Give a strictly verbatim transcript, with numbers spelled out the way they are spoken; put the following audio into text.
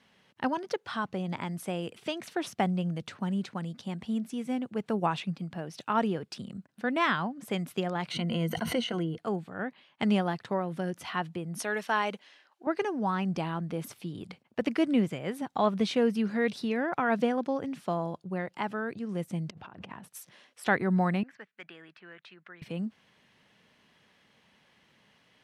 I wanted to pop in and say thanks for spending the twenty twenty campaign season with the Washington Post audio team. For now, since the election is officially over and the electoral votes have been certified, we're going to wind down this feed. But the good news is all of the shows you heard here are available in full wherever you listen to podcasts. Start your mornings with the Daily two oh two Briefing.